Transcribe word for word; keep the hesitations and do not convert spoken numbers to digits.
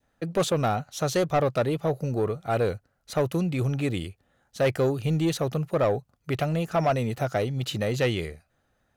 ऋतिक बच्चनआ सासे भारतारि फावखुंगुर आरो सावथुन दिहुनगिरि जायखौ हिन्दी सावथुनफोराव बिथांनि खामानिनि थाखाय मिथिनाय जायो।